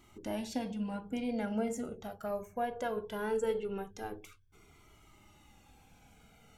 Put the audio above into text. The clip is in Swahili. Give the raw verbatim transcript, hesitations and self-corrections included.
utaisha Jumapili na mwezi utakaofuata utaanza Jumatatu.